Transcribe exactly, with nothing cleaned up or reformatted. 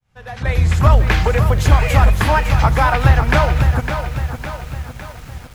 That lays slow, but if a chump try to front, I gotta let him know.